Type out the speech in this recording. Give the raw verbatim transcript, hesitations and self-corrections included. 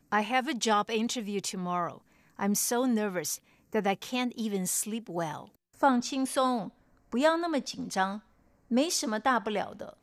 I have a job interview tomorrow. I'm so nervous that I can't even sleep well. 放轻松，不要那么紧张，没什么大不了的。